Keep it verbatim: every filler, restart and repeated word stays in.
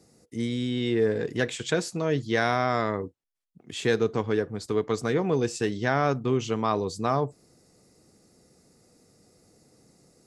І, якщо чесно, я ще до того, як ми з тобою познайомилися, я дуже мало знав